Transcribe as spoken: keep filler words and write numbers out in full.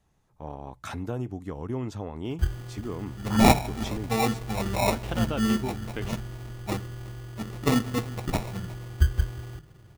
어, 간단히 보기 어려운 상황이 지금 진행되고 있습니다. 캐나다, 미국, 멕시코